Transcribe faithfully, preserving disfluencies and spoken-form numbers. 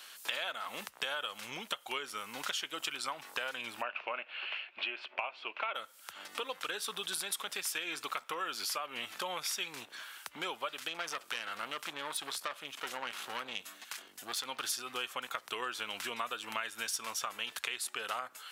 Tera, um tera, muita coisa. Nunca cheguei a utilizar um tera em smartphone de espaço, cara, pelo preço do duzentos e cinquenta e seis, do quatorze, sabe? Então, assim, meu, vale bem mais a pena. Na minha opinião, se você tá a fim de pegar um iPhone e você não precisa do iPhone quatorze, não viu nada demais nesse lançamento, quer esperar